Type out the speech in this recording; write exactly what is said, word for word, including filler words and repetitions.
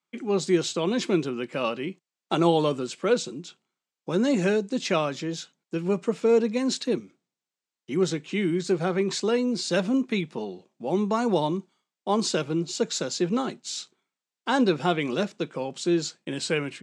Great was the astonishment of the Cadi and all others present when they heard the charges that were preferred against him. He was accused of having slain seven people, one by one, on seven successive nights, and of having left the corpses in a cemetery